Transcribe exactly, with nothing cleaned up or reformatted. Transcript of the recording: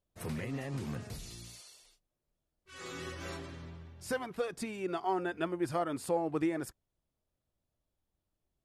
for men and women. seven thirteen on Namibi's Heart and Soul with Ian.